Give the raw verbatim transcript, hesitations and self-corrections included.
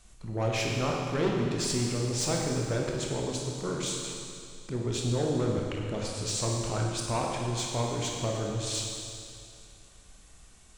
But why should not Gray be deceived on the second event as well as the first? There was no limit, Augustus sometimes thought, to his father's cleverness.